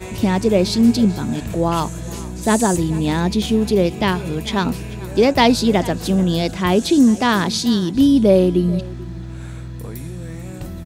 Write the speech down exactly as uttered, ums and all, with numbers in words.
听这个新进榜的歌哦，三十二年这首这个大合唱，伫咧台视六十周年的台庆大戏美丽。